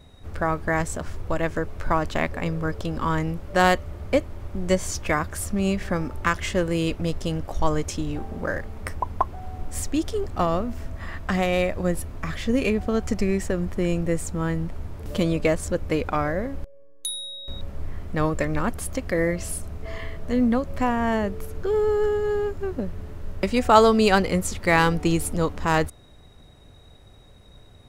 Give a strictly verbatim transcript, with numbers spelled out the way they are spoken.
progress of whatever project I'm working on that it distracts me from actually making quality work. Speaking of, I was actually able to do something this month. Can you guess what they are? No, they're not stickers. They're notepads. Ooh. If you follow me on Instagram, these notepads